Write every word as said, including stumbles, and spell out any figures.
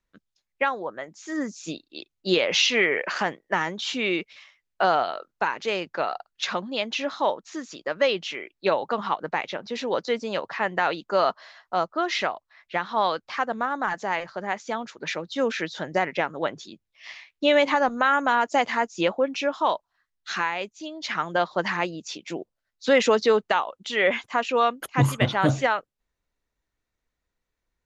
让我们自己也是很难去呃，把这个成年之后自己的位置有更好的摆正。就是我最近有看到一个呃歌手，然后他的妈妈在和他相处的时候就是存在着这样的问题，因为他的妈妈在他结婚之后还经常的和他一起住，所以说就导致他说他基本上像